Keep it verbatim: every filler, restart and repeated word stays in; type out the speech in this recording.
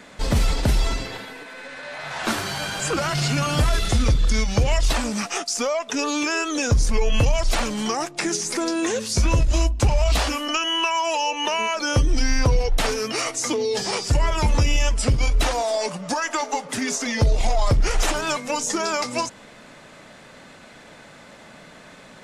Flashing lights look devotion, circling in slow motion. I kiss the lips of a portion, and now I'm out in the open. So follow me into the dark, break up a piece of your heart. Sell it for, sell it for.